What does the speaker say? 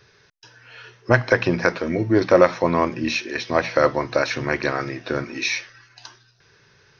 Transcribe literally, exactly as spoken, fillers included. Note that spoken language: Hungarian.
Megtekinthető mobiltelefonon is és nagyfelbontású megjelenítőn is.